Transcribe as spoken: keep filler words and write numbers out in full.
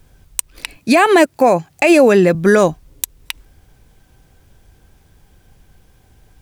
Yame kɔ eye wòle blɔ.